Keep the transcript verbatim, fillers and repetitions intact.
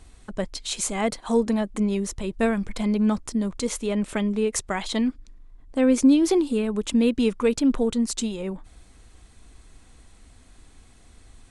"But," she said, holding out the newspaper and pretending not to notice the unfriendly expression, "there is news in here which may be of great importance to you."